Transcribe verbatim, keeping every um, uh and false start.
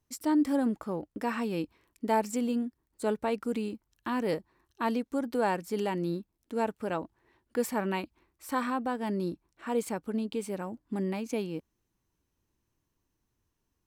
खृष्टान धोरोमखौ गाहायै दार्जिलिं, जलपाईगुड़ी आरो आलीपुरद्वार जिल्लानि दुआरफोराव गोसारनाय चाहा बागाननि हारिसाफोरनि गेजेराव मोननाय जायो।